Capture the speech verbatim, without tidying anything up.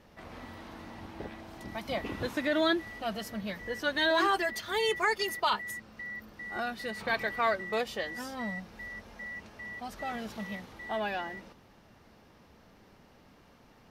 Right there. This a good one? No, this one here. This a good one? Wow, they're tiny parking spots. Oh, she's gonna scratch our car with bushes. Oh. Let's go over to this one here. Oh my god.